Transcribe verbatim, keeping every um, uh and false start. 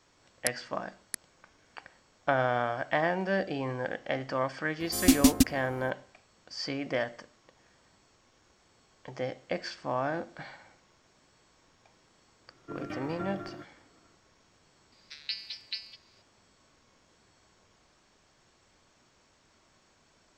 X file. Uh, and in editor of register you can see that the X file, wait a minute,